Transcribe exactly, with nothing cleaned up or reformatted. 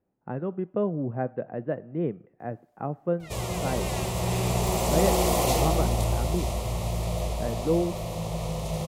I know people who have the exact name as Alphonse Syed, Syed Mohamed Amin, and Low